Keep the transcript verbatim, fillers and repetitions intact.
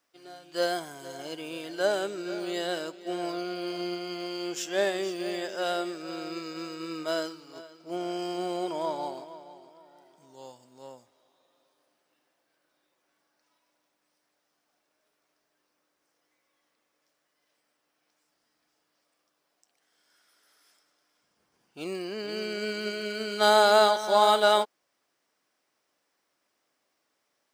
الدهر لم يكن شيئا مذكورا. الله الله. إنا خلق